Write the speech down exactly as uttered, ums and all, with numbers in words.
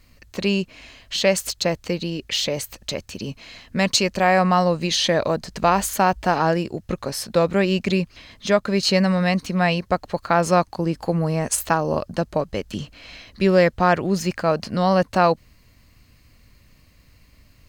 tri šest četiri šest četiri. Meč je trajao malo više od dva sata, ali uprkos dobroj igri, Đoković je na momentima ipak pokazao koliko mu je stalo da pobedi. Bilo je par uzvika od Noleta,